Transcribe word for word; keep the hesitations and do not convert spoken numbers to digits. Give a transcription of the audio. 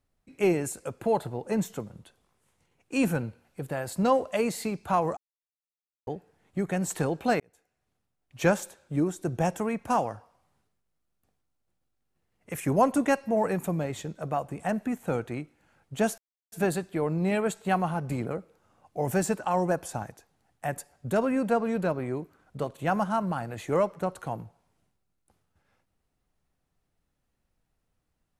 is a portable instrument. Even if there's no A C power, you can still play it. Just use the battery power. If you want to get more information about the M P thirty, just visit your nearest Yamaha dealer or visit our website at w w w dot yamaha dash europe dot com.